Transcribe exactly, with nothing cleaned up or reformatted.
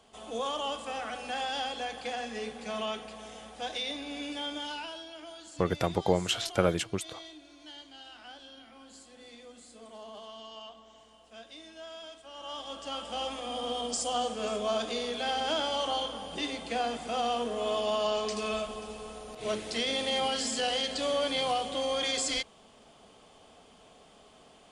Porque tampoco vamos a estar a disgusto.